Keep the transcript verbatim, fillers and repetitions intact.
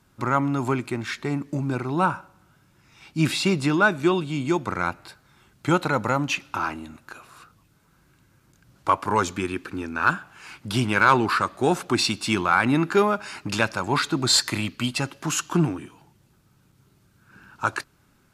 Абрамовна Валькенштейн умерла, и все дела вел ее брат Петр Абрамович Анненков. По просьбе Репнина генерал Ушаков посетил Анненкова для того, чтобы скрепить отпускную. А